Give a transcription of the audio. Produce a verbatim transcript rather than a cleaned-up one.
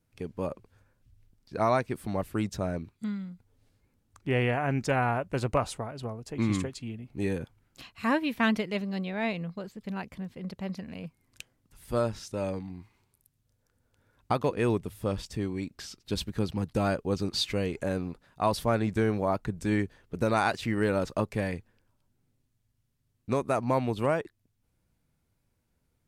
it, but I like it for my free time. Mm. Yeah, yeah, and uh, there's a bus, right, as well, that takes mm. you straight to uni. Yeah. How have you found it living on your own? What's it been like kind of independently? The first, um, I got ill the first two weeks just because my diet wasn't straight, and I was finally doing what I could do, but then I actually realised, okay, not that mum was right,